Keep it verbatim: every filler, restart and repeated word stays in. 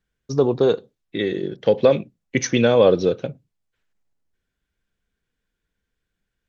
da burada e, toplam üç bina vardı zaten.